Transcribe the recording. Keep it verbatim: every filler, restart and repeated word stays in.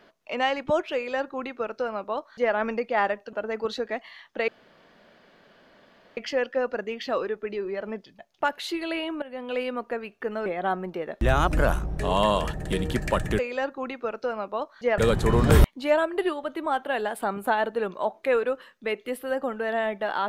എന്നാൽ ഇപ്പോൾ ട്രെയിലർ കൂടി പുറത്തു വന്നപ്പോൾ ജയറാമിന്റെ ക്യാരക്ടറെ കുറിച്ചൊക്കെ പ്രേക്ഷകർക്ക് പ്രതീക്ഷ ഒരു പിടി ഉയർന്നിട്ടുണ്ട്. പക്ഷികളെയും മൃഗങ്ങളെയും ഒക്കെ വിൽക്കുന്ന ജയറാമിന്റേത്. ട്രെയിലർ കൂടി പുറത്തു വന്നപ്പോൾ ജയറാമിന്റെ രൂപത്തിൽ മാത്രമല്ല സംസാരത്തിലും ഒക്കെ ഒരു വ്യത്യസ്തത കൊണ്ടുവരാനായിട്ട് ആ